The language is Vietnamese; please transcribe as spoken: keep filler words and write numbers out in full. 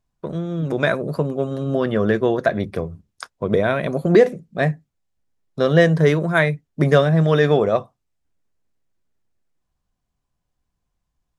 Cũng bố mẹ cũng không có mua nhiều Lego, tại vì kiểu hồi bé em cũng không biết đấy, lớn lên thấy cũng hay. Bình thường em hay mua Lego ở đâu?